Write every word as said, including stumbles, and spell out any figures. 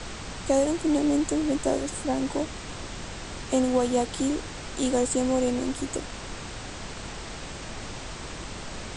Quedaron finalmente enfrentados Franco en Guayaquil y García Moreno en Quito.